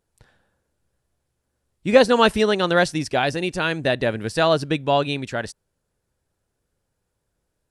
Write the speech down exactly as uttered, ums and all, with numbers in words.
You guys know my feeling on the rest of these guys. Anytime that Devin Vassell has a big ball game, we try to